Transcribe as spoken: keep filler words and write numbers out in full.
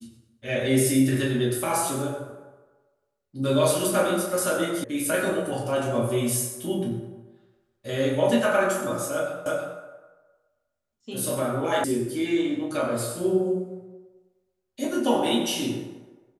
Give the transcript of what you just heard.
é, esse entretenimento fácil, né? O negócio justamente para saber que pensar que eu vou cortar de uma vez tudo é igual tentar parar de fumar, sabe? Eu só Sim. vai lá e sei o quê, e nunca mais fumo. Eventualmente.